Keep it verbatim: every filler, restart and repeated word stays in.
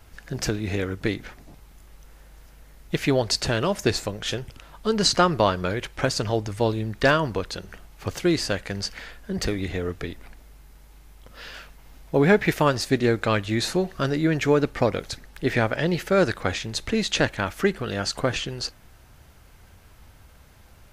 until you hear a beep. If you want to turn off this function, under standby mode, press and hold the volume down button for three seconds until you hear a beep. Well, we hope you find this video guide useful and that you enjoy the product. If you have any further questions, please check our frequently asked questions